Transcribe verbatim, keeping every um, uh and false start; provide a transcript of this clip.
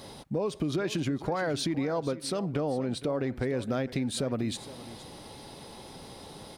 Most positions require C D L, but some don't, and starting pay is nineteen seventies.